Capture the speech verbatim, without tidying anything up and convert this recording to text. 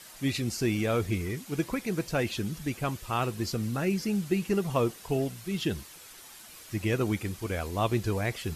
Mission C E O here with a quick invitation to become part of this amazing beacon of hope called Vision. Together we can put our love into action